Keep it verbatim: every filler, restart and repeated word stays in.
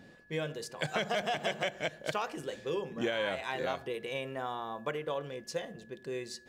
beyond the stock. Stock is like boom. Yeah, yeah, I, I yeah. loved it, and uh, but it all made sense because